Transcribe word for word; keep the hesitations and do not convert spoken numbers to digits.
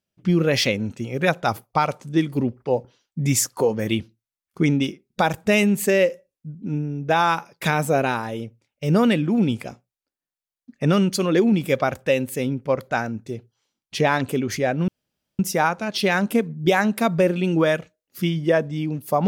più recenti, in realtà parte del gruppo Discovery, quindi partenze da casa Rai, e non è l'unica, e non sono le uniche partenze importanti. C'è anche Lucia Annunziata, c'è anche Bianca Berlinguer, figlia di un famoso